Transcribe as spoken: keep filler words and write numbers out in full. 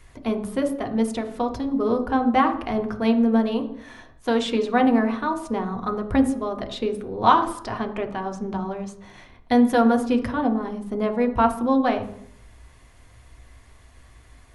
insists that Mister Fulton will come back and claim the money. So she's running her house now on the principle that she's lost one hundred thousand dollars and so must economize in every possible way.